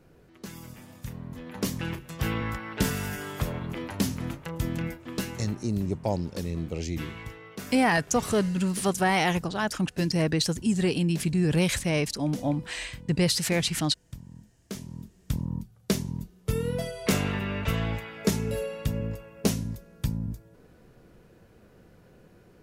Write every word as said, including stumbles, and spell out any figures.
En in Japan en in Brazilië? Ja, toch wat wij eigenlijk als uitgangspunt hebben is dat iedere individu recht heeft om, om de beste versie van